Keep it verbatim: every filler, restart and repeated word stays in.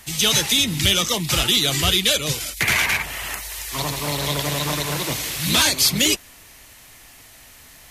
Yo de ti me lo compraría, marinero. Max Mix.